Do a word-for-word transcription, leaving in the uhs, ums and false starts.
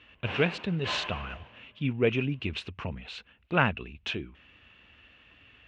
Addressed in this style, he readily gives the promise, gladly too.